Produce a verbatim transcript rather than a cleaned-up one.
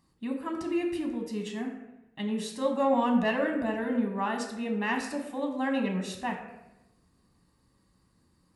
You come to be a pupil teacher, and you still go on better and better, and you rise to be a master full of learning and respect.